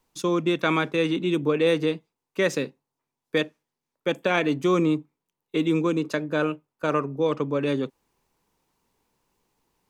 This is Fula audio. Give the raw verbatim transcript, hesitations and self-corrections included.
Soodi tamateeje ɗiɗi boɗeeje kese pet pettaaɗe jooni e ɗi ngoni caggal karot gooto boɗeejo.